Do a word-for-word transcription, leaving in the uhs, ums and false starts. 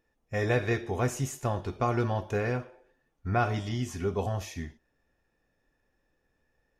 Elle avait pour assistante parlementaire Marie-Lise Lebranchu.